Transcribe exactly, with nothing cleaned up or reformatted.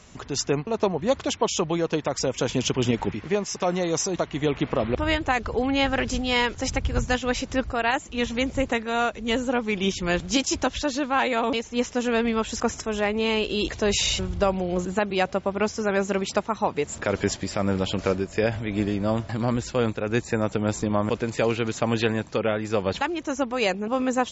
Z tym, ale to mówię, jak ktoś potrzebuje, to i tak sobie wcześniej czy później kupi, więc to nie jest taki wielki problem. Powiem tak, u mnie w rodzinie coś takiego zdarzyło się tylko raz i już więcej tego nie zrobiliśmy. Dzieci to przeżywają, jest, jest to żywe mimo wszystko stworzenie i ktoś w domu zabija to po prostu, zamiast zrobić to fachowiec. Karp jest wpisany w naszą tradycję wigilijną. Mamy swoją tradycję, natomiast nie mamy potencjału, żeby samodzielnie to realizować. Dla mnie to jest obojętne, bo my zawsze